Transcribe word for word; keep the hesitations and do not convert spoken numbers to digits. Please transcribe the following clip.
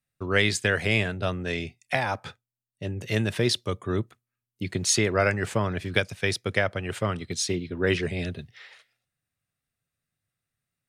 raise their hand on the app and in the Facebook group. You can see it right on your phone. If you've got the Facebook app on your phone, you can see it. You can raise your hand and